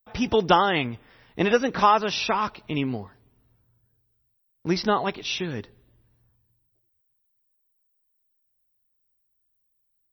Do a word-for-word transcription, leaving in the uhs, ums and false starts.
people dying, and it doesn't cause us shock anymore. At least not like it should.